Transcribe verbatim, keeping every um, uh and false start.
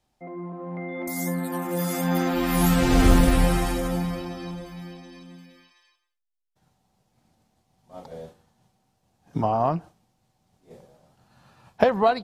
My bad. Am I on? Yeah. Hey, everybody.